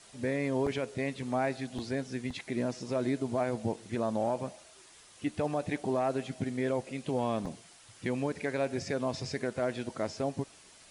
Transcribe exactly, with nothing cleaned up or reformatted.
Bem, hoje atende mais de duzentas e vinte crianças ali do bairro Vila Nova, que estão matriculadas de primeiro ao quinto ano. Tenho muito que agradecer a nossa secretária de Educação por